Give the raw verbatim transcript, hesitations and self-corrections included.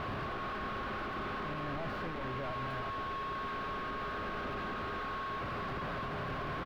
And let's see what we got now.